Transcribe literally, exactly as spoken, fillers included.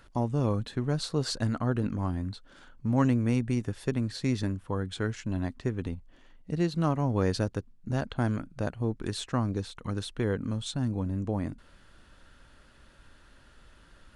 Although, to restless and ardent minds, morning may be the fitting season for exertion and activity, it is not always at the, that time that hope is strongest or the spirit most sanguine and buoyant.